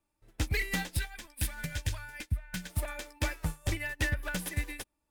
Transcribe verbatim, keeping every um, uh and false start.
Me a travel far and wide, far and wide. Me a never see this.